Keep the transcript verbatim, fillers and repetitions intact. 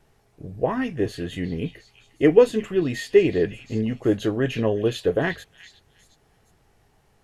Why this is unique, it wasn't really stated in Euclid's original list of axes.